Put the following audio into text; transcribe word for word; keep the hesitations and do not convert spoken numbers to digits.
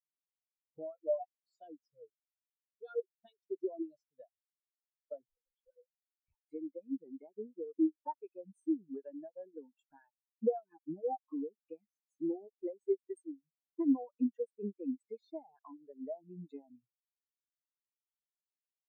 Quite right. So true. Joe, thanks for joining us today. Thanks for the show. Captain Dave and Debbie will be back again soon with another launch pad. They'll have more great guests, more places to see, and more interesting things to share on the learning journey.